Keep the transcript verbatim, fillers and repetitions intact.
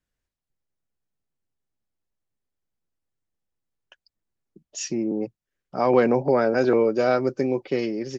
Sí. Ah, bueno, Juana, yo ya me tengo que ir. Si